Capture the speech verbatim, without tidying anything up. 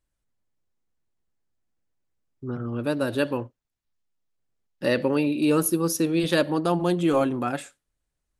Não, é verdade, é bom. É bom, e, e antes de você vir, já é bom dar um banho de óleo embaixo.